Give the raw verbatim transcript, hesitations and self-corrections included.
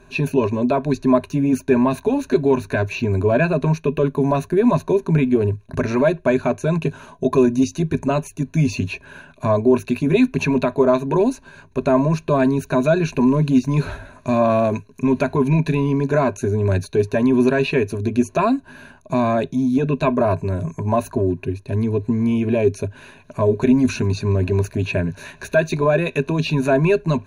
очень сложно. Допустим, активисты московской горской общины говорят о том, что только в Москве, в московском регионе проживает, по их оценке, около десять-пятнадцать тысяч а, горских евреев. Почему такой разброс? Потому что они сказали, что многие из них а, ну, такой внутренней миграцией занимаются. То есть они возвращаются в Дагестан а, и едут обратно в Москву. То есть они вот не являются а, укоренившимися многими москвичами. Кстати говоря, это очень заметно